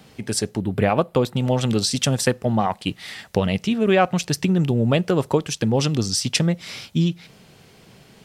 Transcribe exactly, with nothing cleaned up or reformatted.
се подобряват, т.е. ние можем да засичаме все по-малки планети и вероятно ще стигнем до момента, в който ще можем да засичаме и